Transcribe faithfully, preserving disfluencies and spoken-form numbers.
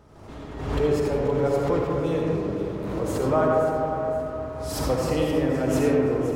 То есть, как бы Господь умеет посылать спасение на землю.